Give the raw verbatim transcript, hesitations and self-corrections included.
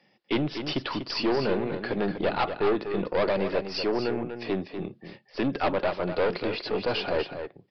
Institutionen können ihr Abbild in Organisationen finden, sind aber davon deutlich zu unterscheiden.